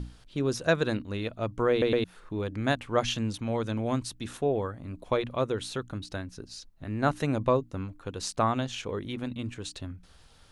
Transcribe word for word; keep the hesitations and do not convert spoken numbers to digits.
He was evidently a brave who had met Russians more than once before in quite other circumstances, and nothing about them could astonish or even interest him.